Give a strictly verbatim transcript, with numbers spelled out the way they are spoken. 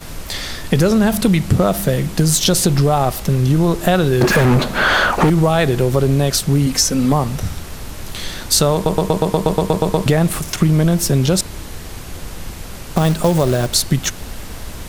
It doesn't have to be perfect, this is just a draft and you will edit it and rewrite it over the next weeks and months. So again for three minutes and just find overlaps between